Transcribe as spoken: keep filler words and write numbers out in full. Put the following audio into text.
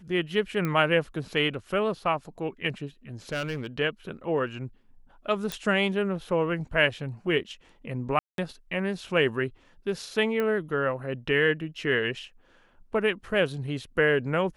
The Egyptian might have conceived a philosophical interest in sounding the depths and origin of the strange and absorbing passion which, in blindness and in slavery, this singular girl had dared to cherish, but at present he spared no